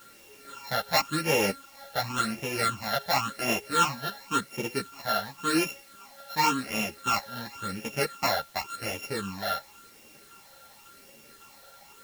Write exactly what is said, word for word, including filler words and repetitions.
หากพิโรธกำลังพยายามหาทางออกเรื่องวิกฤตเศรษฐกิจของกรีซให้ออกจากมือถือประเทศต่อปากแผลเข็มและ